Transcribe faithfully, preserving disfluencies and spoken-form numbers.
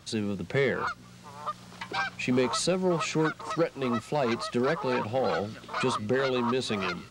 of the pair. She makes several short, threatening flights directly at Hall, just barely missing him.